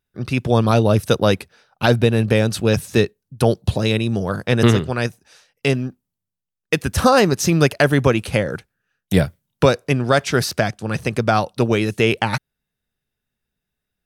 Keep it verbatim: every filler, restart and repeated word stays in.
people in my life that like I've been in bands with that don't play anymore. And it's mm-hmm. like when I, in at the time, it seemed like everybody cared. Yeah. But in retrospect, when I think about the way that they act,